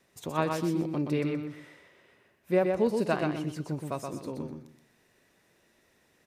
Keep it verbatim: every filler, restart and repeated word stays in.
Pastoralteam und dem, wer postet da eigentlich in Zukunft was und so.